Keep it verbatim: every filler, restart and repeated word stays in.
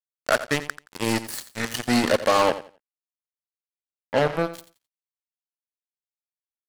I think it's usually about almost